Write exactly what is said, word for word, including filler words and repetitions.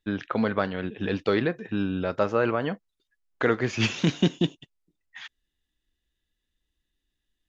el- como el baño, el, el, el toilet, el- la taza del baño. Creo que sí.